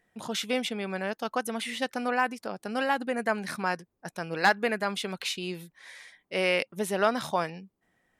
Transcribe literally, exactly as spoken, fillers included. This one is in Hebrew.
חושבים שמיומנויות רכות זה משהו שאתה נולד איתו, אתה נולד בן אדם נחמד, אתה נולד בן אדם שמקשיב, וזה לא נכון.